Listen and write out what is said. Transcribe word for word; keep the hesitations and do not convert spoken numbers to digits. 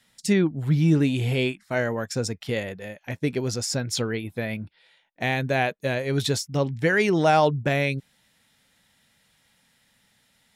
to really hate fireworks as a kid. I think it was a sensory thing, and that uh, it was just the very loud bang